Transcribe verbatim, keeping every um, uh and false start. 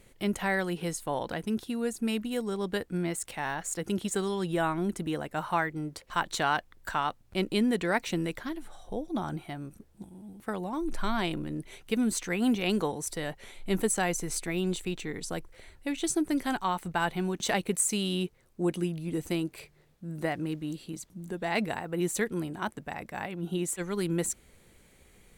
entirely his fault. I think he was maybe a little bit miscast. I think he's a little young to be like a hardened hotshot cop. And in The Direction, they kind of hold on him for a long time and give him strange angles to emphasize his strange features. Like, there's just something kind of off about him, which I could see would lead you to think that maybe he's the bad guy, but he's certainly not the bad guy. I mean, he's a really mis...